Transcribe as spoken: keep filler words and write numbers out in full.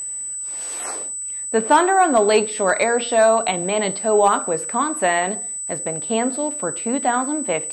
The Thunder on the Lakeshore Air Show in Manitowoc, Wisconsin has been canceled for two thousand fifteen.